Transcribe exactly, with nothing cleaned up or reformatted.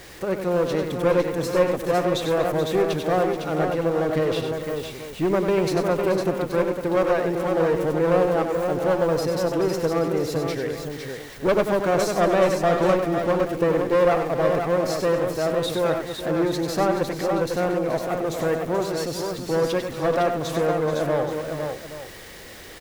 Technology to predict the state of the atmosphere for future time and a given location. Human beings have attempted to predict the weather informally for millennia and formally since at least the nineteenth century. Weather forecasts are made by collecting quantitative data about the current state of the atmosphere and using scientific understanding of atmospheric processes to project how the atmosphere will evolve.